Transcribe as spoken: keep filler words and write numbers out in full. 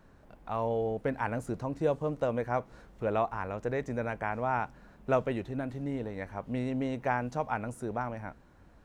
เอาเป็นอ่านหนังสือท่องเที่ยวเพิ่มเติมไหมครับเผื่อเราอ่านเราจะได้จินตนาการว่าเราไปอยู่ที่นั่นที่นี่อะไรอย่างเงี้ยครับมีมีการชอบอ่านหนังสือบ้างไหมครับ